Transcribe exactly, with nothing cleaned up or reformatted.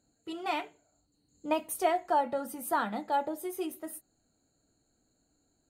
പിന്നെ next kurtosis ആണ്. Kurtosis is the